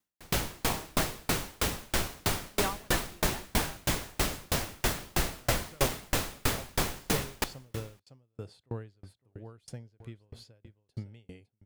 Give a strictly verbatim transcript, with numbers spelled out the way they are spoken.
Some of the some of the stories of the worst things that people have said to me